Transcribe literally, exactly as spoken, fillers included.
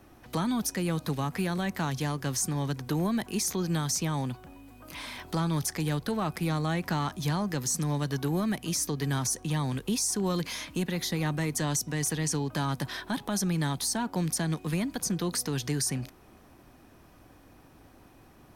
Plānots, ka jau tuvākajā laikā Jelgavas novada dome izsludinās jaunu. Plānots, ka jau tuvākajā laikā Jelgavas novada dome izsludinās jaunu izsoli, iepriekšējā beidzās bez rezultāta ar pazeminātu sākuma cenu vienpadsmit tūkstoši divsimt.